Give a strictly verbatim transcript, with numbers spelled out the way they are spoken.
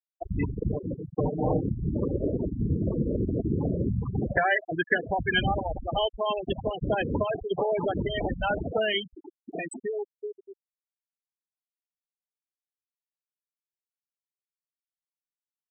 Okay, I'm just going to pop in another one. The whole time I'm just trying to stay as close to the board as I can with no speed and still.